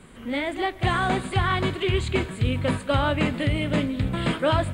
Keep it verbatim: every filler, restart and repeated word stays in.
Не злякалися ні трішки ці казкові дивині.